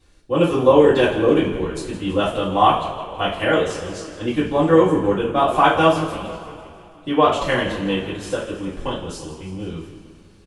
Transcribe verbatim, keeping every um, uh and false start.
One of the lower deck loading ports could be left unlocked by carelessness, and he could blunder overboard at about five thousand feet. He watched Harrington make a deceptively pointless-looking move.